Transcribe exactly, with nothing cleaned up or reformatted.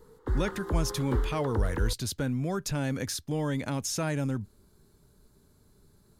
Lectric wants to empower writers to spend more time exploring outside on their